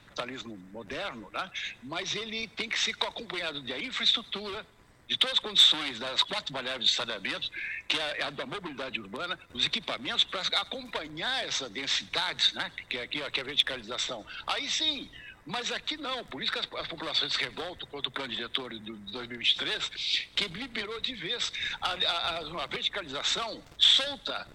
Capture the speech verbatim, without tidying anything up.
capitalismo moderno, né? Mas ele tem que ser acompanhado de infraestrutura, de todas as condições das quatro variáveis de saneamento, que é a da mobilidade urbana, os equipamentos para acompanhar essas densidades, né? que, é, que é a verticalização. Aí sim, mas aqui não, por isso que as, as populações se revoltam contra o plano diretor de dois mil e vinte e três, que liberou de vez a, a, a verticalização solta,